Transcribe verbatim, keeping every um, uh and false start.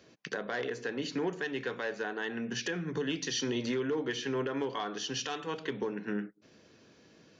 Dabei ist er nicht notwendigerweise an einen bestimmten politischen, ideologischen oder moralischen Standort gebunden.